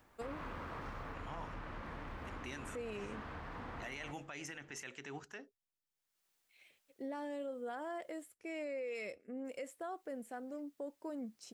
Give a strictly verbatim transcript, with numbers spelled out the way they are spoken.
No, entiendo. Sí. ¿Hay algún país en especial que te guste? La verdad es que mm, he estado pensando un poco en Chile.